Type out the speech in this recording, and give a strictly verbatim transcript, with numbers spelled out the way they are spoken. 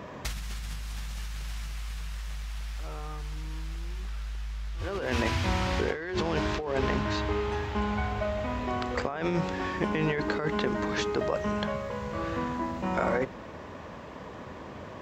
Um, another ending. There is only four endings. Climb in your cart and push the button. Alright.